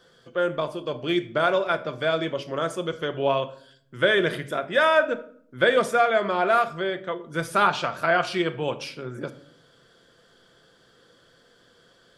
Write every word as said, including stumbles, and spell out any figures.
בארצות הברית, Battle at the Valley ב-שמונה עשרה בפברואר, ולחיצת יד, והיא עושה עליה מהלך, וזה סאשה, חייב שיהיה בוטש.